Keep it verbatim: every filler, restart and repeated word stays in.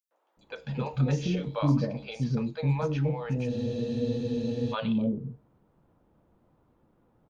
The penultimate shoebox contains something much more interesting. Money.